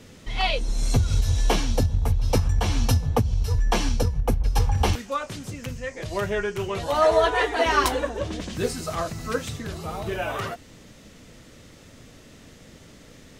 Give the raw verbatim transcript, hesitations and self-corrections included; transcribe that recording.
Hey! We bought some season tickets. We're here to deliver. Oh, look at that! This is our first year out. Get out.